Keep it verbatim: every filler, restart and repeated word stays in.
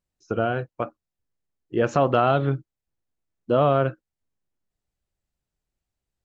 Distrai. pa- E é saudável. Da hora.